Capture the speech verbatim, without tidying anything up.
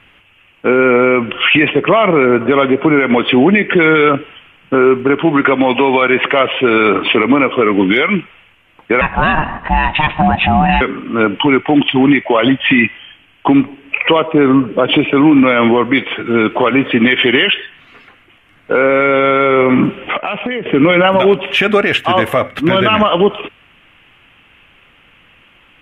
Este clar, de la depunerea moțiunii, că Republica Moldova risca să, să rămână fără guvern. Era clar că această moțiune pune punctul unei coaliții, cum toate aceste luni noi am vorbit, coaliții nefirești. Asta este. Noi n-am da. avut... Ce dorește, al... de fapt, Noi n-am avut...